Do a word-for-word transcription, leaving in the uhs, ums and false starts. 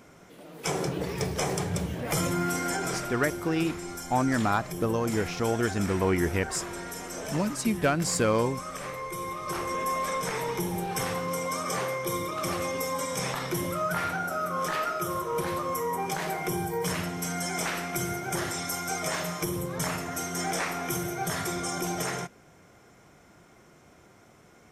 It's directly on your mat, below your shoulders and below your hips. Once you've done so,